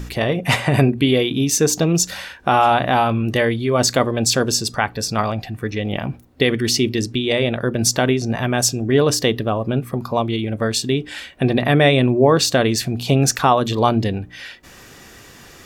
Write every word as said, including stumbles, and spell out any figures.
okay, and B A E Systems, uh, um, their U S government services practice in Arlington, Virginia. David received his B A in Urban Studies and M S in Real Estate Development from Columbia University and an M A in War Studies from King's College London.